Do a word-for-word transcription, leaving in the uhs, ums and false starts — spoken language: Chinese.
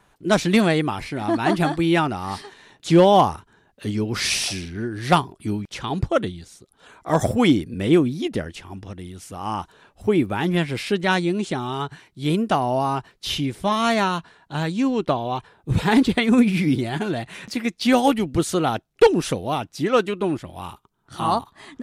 那是另外一码事啊，完全不一样的啊。教啊有使让，有强迫的意思，而会没有一点强迫的意思啊。会完全是施加影响啊、引导啊、启发呀、啊、诱导啊，完全用语言来。这个教就不是了，动手啊，急了就动手啊。好，